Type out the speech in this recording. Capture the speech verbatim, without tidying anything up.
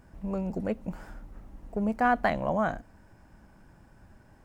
มึงกูไม่กูไม่กล้าแต่งแล้วอ่ะ